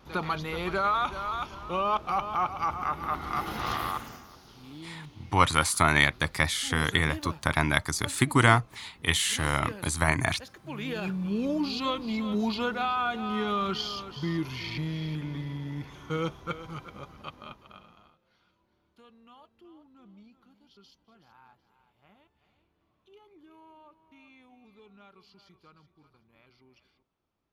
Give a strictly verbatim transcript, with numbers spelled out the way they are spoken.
esta manera. Borzasztóan érdekes életúttal rendelkező figura, és ez Weiner.